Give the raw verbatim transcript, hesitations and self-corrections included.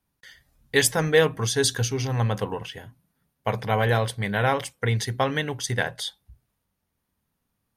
És també el procés que s'usa en la metal·lúrgia, per treballar els minerals principalment oxidats.